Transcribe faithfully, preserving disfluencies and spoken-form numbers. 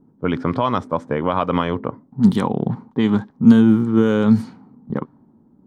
för att liksom ta nästa steg, vad hade man gjort då? Ja, det är nu... Eh, ja.